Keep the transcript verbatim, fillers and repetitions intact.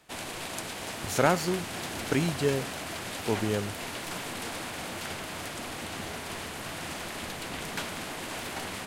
Zrazu príde, poviem,